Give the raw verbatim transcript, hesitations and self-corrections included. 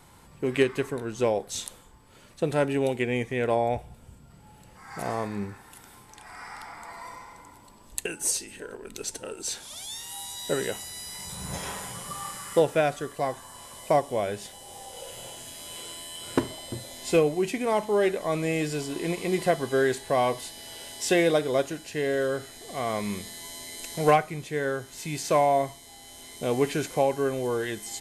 you'll get different results. Sometimes you won't get anything at all. Um, let's see here what this does. There we go. A little faster clock, clockwise. So what you can operate on these is any, any type of various props. Say like electric chair, um, rocking chair, seesaw, uh, witch's cauldron where it's